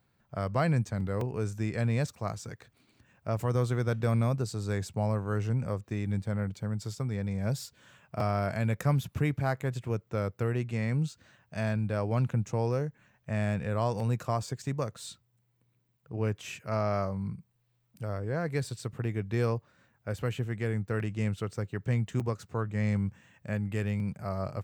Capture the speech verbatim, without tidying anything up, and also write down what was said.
uh, by Nintendo was the N E S Classic. Uh, for those of you that don't know, this is a smaller version of the Nintendo Entertainment System, the N E S. Uh, and it comes pre-packaged with uh, thirty games and uh, one controller, and it all only costs sixty bucks. Which, um, uh, yeah, I guess it's a pretty good deal, especially if you're getting thirty games. So it's like you're paying two bucks per game and getting uh, a